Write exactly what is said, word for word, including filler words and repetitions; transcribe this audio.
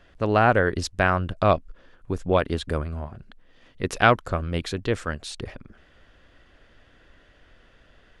The latter is bound up with what is going on. Its outcome makes a difference to him.